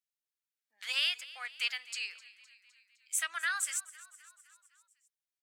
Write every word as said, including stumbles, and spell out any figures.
Did or didn't do. Someone else is